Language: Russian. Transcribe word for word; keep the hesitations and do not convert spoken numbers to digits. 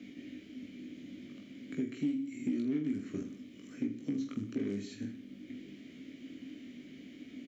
Какие иероглифы на японском поясе?